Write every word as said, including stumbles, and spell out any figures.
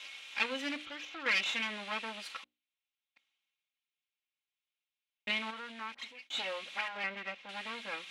I was in a perspiration and the weather was cold. In order not to get chilled, I landed at the Redondo.